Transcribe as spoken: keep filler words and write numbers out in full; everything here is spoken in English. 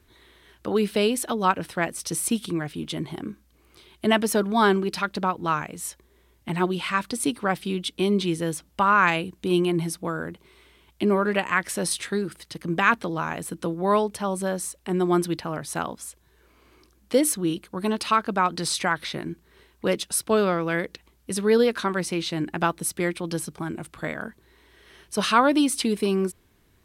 But we face a lot of threats to seeking refuge in him. In episode one, we talked about lies and how we have to seek refuge in Jesus by being in his word in order to access truth, to combat the lies that the world tells us and the ones we tell ourselves. This week, we're going to talk about distraction, which, spoiler alert, is really a conversation about the spiritual discipline of prayer. So how are these two things